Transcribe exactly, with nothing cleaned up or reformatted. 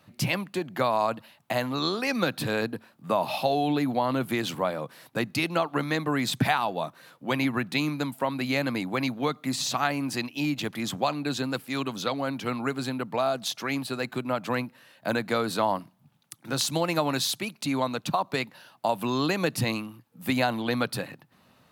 tempted God and limited the Holy One of Israel. They did not remember his power when he redeemed them from the enemy, when he worked his signs in Egypt, his wonders in the field of Zoan, turned rivers into blood, streams so they could not drink, and it goes on. This morning I want to speak to you on the topic of limiting the unlimited.